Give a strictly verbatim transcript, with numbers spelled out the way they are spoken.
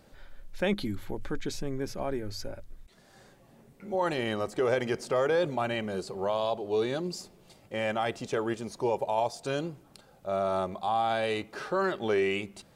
Thank you for purchasing this audio set. Good morning. Let's go ahead and get started. My name is Rob Williams, and I teach at Regent School of Austin. Um, I currently